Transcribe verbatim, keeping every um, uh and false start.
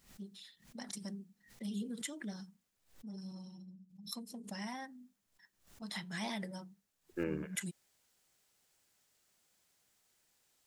thì bạn chỉ cần để ý một chút là uh, không không quá thoải mái là được không? Ừ. Chú ý